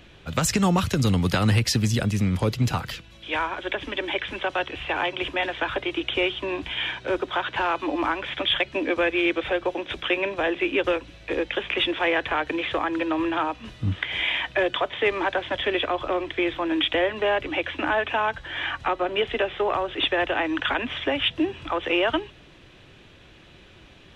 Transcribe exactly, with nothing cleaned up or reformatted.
Was genau macht denn so eine moderne Hexe wie Sie an diesem heutigen Tag? Ja, also das mit dem Hexensabbat ist ja eigentlich mehr eine Sache, die die Kirchen äh, gebracht haben, um Angst und Schrecken über die Bevölkerung zu bringen, weil sie ihre äh, christlichen Feiertage nicht so angenommen haben. Hm. Äh, trotzdem hat das natürlich auch irgendwie so einen Stellenwert im Hexenalltag. Aber mir sieht das so aus, ich werde einen Kranz flechten aus Ähren.